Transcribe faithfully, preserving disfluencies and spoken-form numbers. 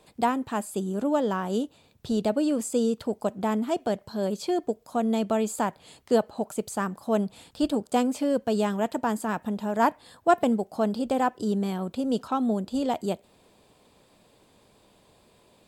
ด้านภาษีรั่วไหล พี ดับเบิลยู ซี ถูกกดดันให้เปิดเผยชื่อบุคคลในบริษัทเกือบหกสิบสามคนที่ถูกแจ้งชื่อไปยังรัฐบาลสหพันธรัฐว่าเป็นบุคคลที่ได้รับอีเมลที่มีข้อมูลที่ละเอียด